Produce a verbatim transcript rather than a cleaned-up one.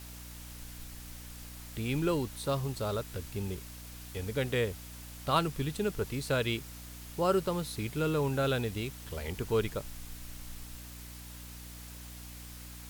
టీంలో ఉత్సాహం చాలా తగ్గింది, ఎందుకంటే తాను పిలిచిన ప్రతిసారీ వారు తమ సీట్లలో ఉండాలనేది క్లయింట్ కోరిక.